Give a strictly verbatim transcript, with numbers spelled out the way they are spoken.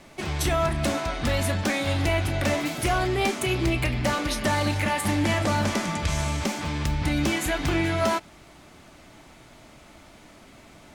К черту, мы забыли лето, проведенные те дни, когда мы ждали красное небо. Ты не забыла.